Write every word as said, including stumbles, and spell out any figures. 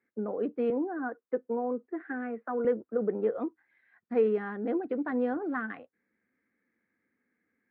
nổi tiếng, ơ, trực ngôn thứ hai sau Lưu Lưu Bình Nhưỡng. Thì, à, nếu mà chúng ta nhớ lại